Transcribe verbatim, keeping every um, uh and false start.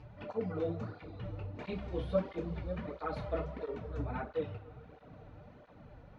खूब लोग दीप उत्सव के रूप में, प्रकाश पर्व के रूप में मनाते हैं।